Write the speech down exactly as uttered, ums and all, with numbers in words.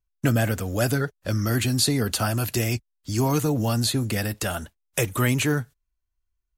No matter the weather, emergency, or time of day, you're the ones who get it done. At Grainger,